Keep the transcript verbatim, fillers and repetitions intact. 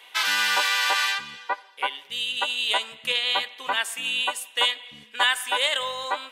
El día en que tú naciste, nacieron